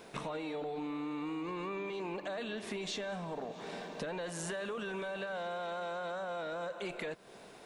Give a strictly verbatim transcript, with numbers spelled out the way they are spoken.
خير من ألف شهر تنزل الملائكة